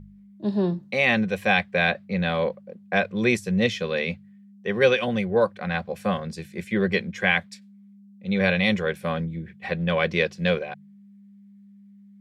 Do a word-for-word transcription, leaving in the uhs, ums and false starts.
Mm-hmm. And the fact that, you know, at least initially, they really only worked on Apple phones. If if you were getting tracked and you had an Android phone, you had no idea to know that.